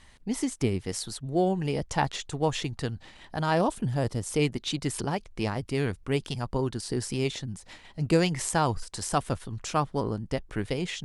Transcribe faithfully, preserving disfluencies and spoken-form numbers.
Missus Davis was warmly attached to Washington, and I often heard her say that she disliked the idea of breaking up old associations and going south to suffer from trouble and deprivation.